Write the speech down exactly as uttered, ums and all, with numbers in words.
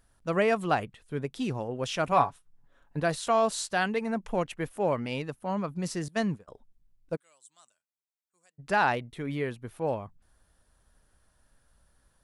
The ray of light through the keyhole was shut off, and I saw standing in the porch before me the form of Missus Benville, the girl's mother, who had died two years before.